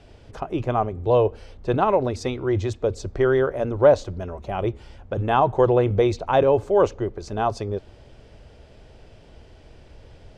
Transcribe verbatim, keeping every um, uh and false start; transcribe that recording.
economic blow to not only Saint Regis but Superior and the rest of Mineral County. But now Coeur d'Alene-based Idaho Forest Group is announcing that